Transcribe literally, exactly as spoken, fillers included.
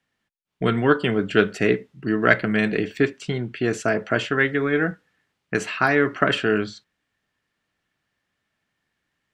When working with drip tape, we recommend a fifteen P S I pressure regulator, as higher pressures